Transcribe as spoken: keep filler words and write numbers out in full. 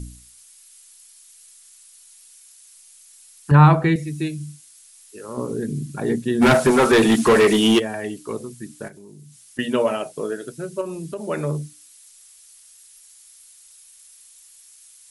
Ah, ok, sí, sí. Yo, en- hay aquí unas tiendas de licorería y cosas y tan vino barato. De, esos son, son buenos.